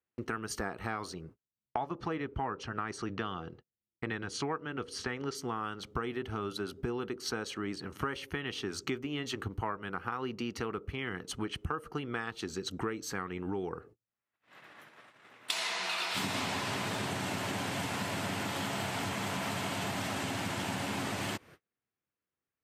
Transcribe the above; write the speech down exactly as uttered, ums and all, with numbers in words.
thermostat housing. All the plated parts are nicely done, and an assortment of stainless lines, braided hoses, billet accessories, and fresh finishes give the engine compartment a highly detailed appearance which perfectly matches its great sounding roar.